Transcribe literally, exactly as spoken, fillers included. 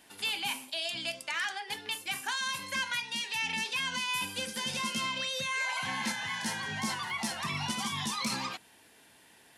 теле и летала на метле, хоть сама не верю я в эти суеверия.